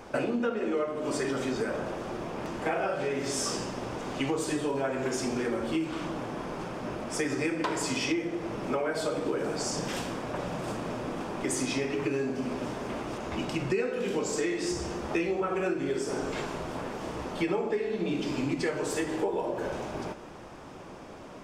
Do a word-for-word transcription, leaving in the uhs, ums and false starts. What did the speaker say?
ainda melhor do que vocês já fizeram. Cada vez que vocês olharem para esse emblema aqui, vocês lembrem que esse G não é só de Goiás. Esse G é de grande. E que dentro de vocês tem uma grandeza que não tem limite. O limite é você que coloca.